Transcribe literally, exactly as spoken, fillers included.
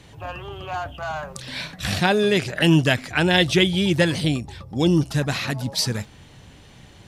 لي يا شايف. خليك عندك، أنا جيد الحين وانت بحد يبصرك.